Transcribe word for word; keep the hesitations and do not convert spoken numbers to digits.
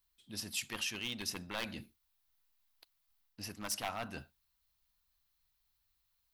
de cette supercherie, de cette blague, de cette mascarade.